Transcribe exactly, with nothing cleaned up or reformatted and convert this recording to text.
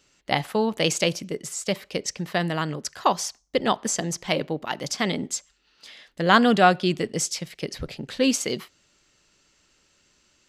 Therefore, they stated that the certificates confirmed the landlord's costs, but not the sums payable by the tenant. The landlord argued that the certificates were conclusive.